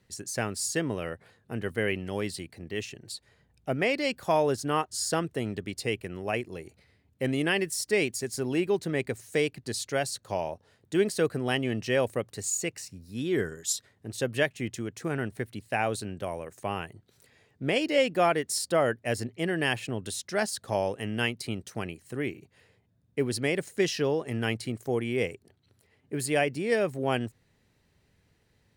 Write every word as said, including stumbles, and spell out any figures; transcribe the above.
that sound similar under very noisy conditions. A mayday call is not something to be taken lightly. In the United States, it's illegal to make a fake distress call. Doing so can land you in jail for up to six years and subject you to a two hundred fifty thousand dollars fine. Mayday got its start as an international distress call in nineteen twenty-three. It was made official in nineteen forty-eight. It was the idea of one